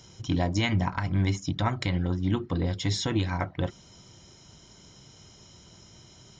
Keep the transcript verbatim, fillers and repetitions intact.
L'azienda ha investito anche nello sviluppo di accessori hardware.